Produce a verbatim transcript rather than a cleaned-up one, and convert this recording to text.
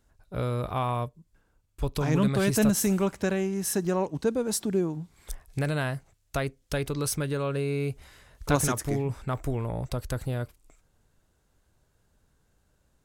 a potom a jenom to je chystat... ten single, který se dělal u tebe ve studiu? Ne, ne, ne. Tady, tady tohle jsme dělali tak na půl, na půl, no, tak, tak nějak